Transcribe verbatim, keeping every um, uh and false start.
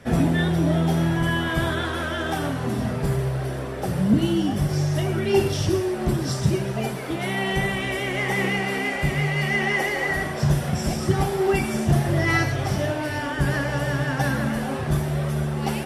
We simply choose to forget. So it's